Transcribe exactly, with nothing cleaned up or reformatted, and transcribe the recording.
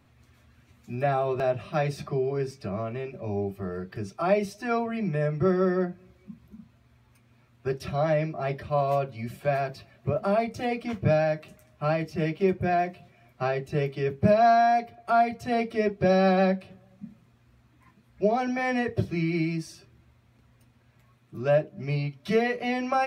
Now that high school is done and over, 'cause I still remember the time I called you fat, but I take it back, I take it back, I take it back, I take it back. One minute, please. Let me get in my